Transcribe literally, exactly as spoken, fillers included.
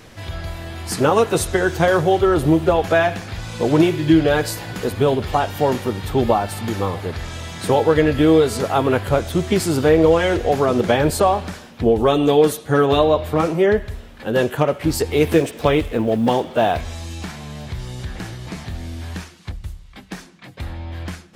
So now that the spare tire holder is moved out back, what we need to do next is build a platform for the toolbox to be mounted. So what we're going to do is I'm going to cut two pieces of angle iron over on the bandsaw. We'll run those parallel up front here, and then cut a piece of eighth inch plate and we'll mount that.